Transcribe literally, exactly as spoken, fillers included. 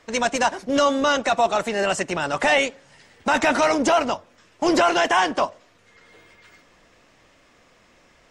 Di mattina non manca poco alla fine della settimana, ok? Manca ancora un giorno! Un giorno è tanto!